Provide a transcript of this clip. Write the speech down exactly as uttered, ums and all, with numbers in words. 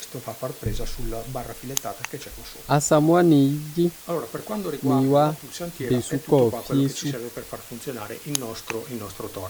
Questo fa far presa sulla barra filettata che c'è qua sopra. Asamuanigi. Allora, per quanto riguarda la pulsantiera, è tutto qua quello che ci serve per far funzionare il nostro, il nostro torno.